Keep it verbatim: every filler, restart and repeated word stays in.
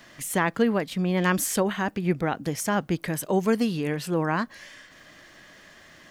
Exactly what you mean. And I'm so happy you brought this up because over the years, Laura,